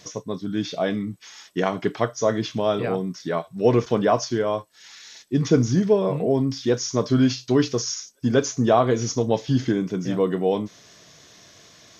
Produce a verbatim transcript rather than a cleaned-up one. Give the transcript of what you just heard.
Das hat natürlich einen ja, gepackt, sage ich mal, ja. und ja, wurde von Jahr zu Jahr intensiver mhm. und jetzt natürlich durch das, die letzten Jahre ist es nochmal viel, viel intensiver ja. geworden.